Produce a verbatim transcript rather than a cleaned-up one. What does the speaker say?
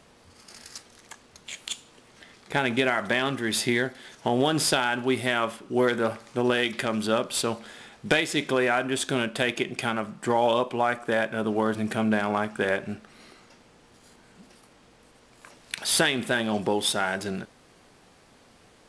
kind of get our boundaries here. On one side we have where the, the leg comes up, so basically I'm just going to take it and kind of draw up like that, in other words, and come down like that. And same thing on both sides. And